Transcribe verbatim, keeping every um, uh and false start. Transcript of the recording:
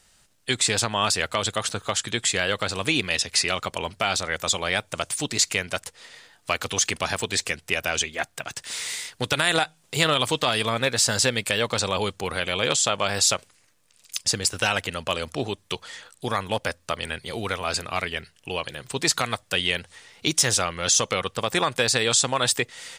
Yksi ja sama asia. Kausi kaksituhattakaksikymmentäyksi jää jokaisella viimeiseksi jalkapallon pääsarjatasolla jättävät futiskentät, vaikka tuskinpa he futiskenttiä täysin jättävät. Mutta näillä hienoilla futaajilla on edessään se, mikä jokaisella huippu-urheilijalla jossain vaiheessa, se mistä täälläkin on paljon puhuttu, uran lopettaminen ja uudenlaisen arjen luominen. Futiskannattajien itsensä on myös sopeuduttava tilanteeseen, jossa monesti